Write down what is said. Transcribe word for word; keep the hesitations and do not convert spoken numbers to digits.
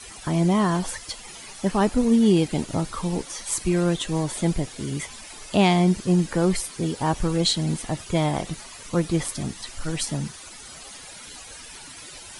I am asked if I believe in occult spiritual sympathies and in ghostly apparitions of dead or distant persons.